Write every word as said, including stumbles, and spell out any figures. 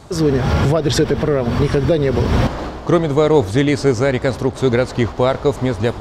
В адрес этой программы никогда не было. Кроме дворов, взялись и за реконструкцию городских парков, мест для